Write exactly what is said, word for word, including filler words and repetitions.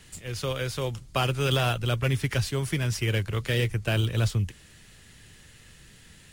Eso, eso parte de la, de la planificación financiera. Creo que ahí es que está el, el asunto.